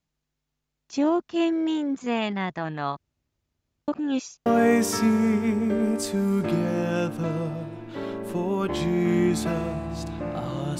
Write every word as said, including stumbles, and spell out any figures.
朝県民税などのI see together for Jesus our